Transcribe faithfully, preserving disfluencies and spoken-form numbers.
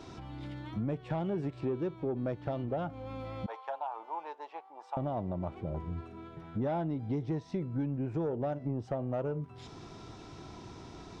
mekanı zikredip o mekanda mekana hulul edecek insanı anlamak lazım. Yani gecesi gündüzü olan insanların